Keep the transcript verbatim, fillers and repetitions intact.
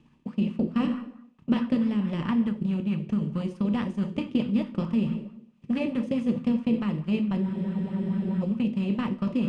vũ khí phụ khác. Bạn cần làm là ăn được nhiều điểm thưởng với số đạn dược tiết kiệm nhất có thể. Game được xây dựng theo phiên bản game bắn ống, vì thế bạn có thể